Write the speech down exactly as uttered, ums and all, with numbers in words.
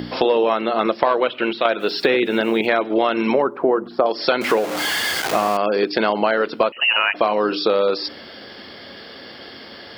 flow on the, on the far western side of the state, and then we have one more towards south central. Uh, it's in Elmira. It's about two and a half hours uh,